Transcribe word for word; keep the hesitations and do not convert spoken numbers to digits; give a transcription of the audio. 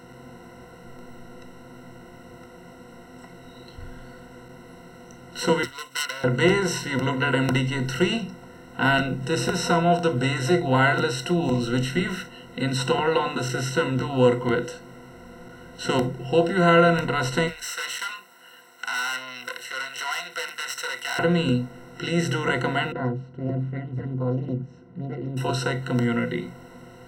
So we've looked at Airbase, we've looked at M D K three, and this is some of the basic wireless tools which we've installed on the system to work with. So hope you had an interesting session, and if you're enjoying Pentester Academy, please do recommend us to your friends and colleagues in the InfoSec community.